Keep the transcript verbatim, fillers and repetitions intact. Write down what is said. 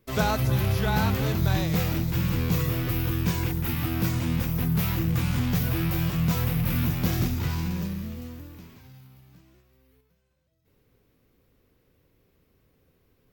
About to drive me mad.